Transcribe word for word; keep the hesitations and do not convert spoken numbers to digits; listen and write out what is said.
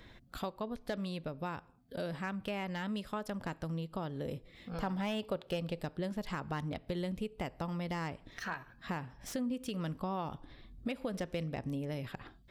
เขาก็จะมีแบบว่าเออห้ามแก้นะมีข้อจำกัดตรงนี้ก่อนเลยทำให้กฎเกณฑ์เกี่ยวกับเรื่องสถาบันเนี่ยเป็นเรื่องที่แตะต้องไม่ได้ค่ะค่ะซึ่งที่จริงมันก็ไม่ควรจะเป็นแบบนี้เลยค่ะ